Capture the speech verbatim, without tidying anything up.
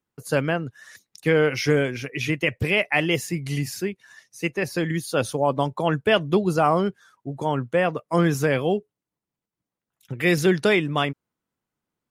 cette semaine que je, je, j'étais prêt à laisser glisser, c'était celui de ce soir. Donc, qu'on le perde douze à un ou qu'on le perde un zéro, le résultat est le même.